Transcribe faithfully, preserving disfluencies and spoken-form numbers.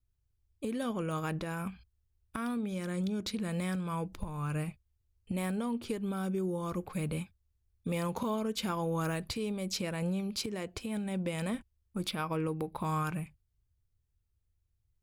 I lok loka dar an myero anyutti lanen ma opore nen dong kit ma abiwoto kwede min koro cako wot atir me cito anyim ci latine bene ocako lubo kore.